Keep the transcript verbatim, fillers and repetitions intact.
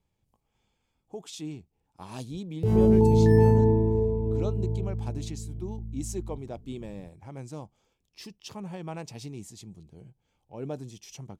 혹시 아, 이 밀면을 드시면은 그런 느낌을 받으실 수도 있을 겁니다. B맨 하면서 추천할 만한 자신이 있으신 분들 얼마든지 추천받